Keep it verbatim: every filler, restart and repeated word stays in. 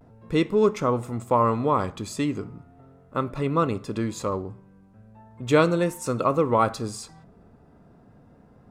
People would travel from far and wide to see them, and pay money to do so. Journalists and other writers